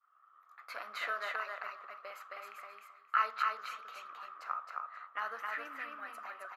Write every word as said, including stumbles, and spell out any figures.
To ensure that I get the best place, I chose He Came on top. Now the three main ones I looked